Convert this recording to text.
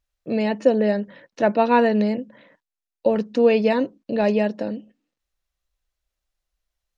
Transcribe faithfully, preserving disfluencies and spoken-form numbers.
Meatzaldean, Trapagarenen, Ortuellan, Gallartan.